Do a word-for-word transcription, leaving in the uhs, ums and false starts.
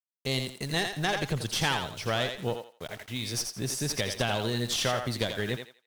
And and that, and that becomes a challenge, right? Well, geez, this, this, this guy's dialed in. It's sharp. He's got great info.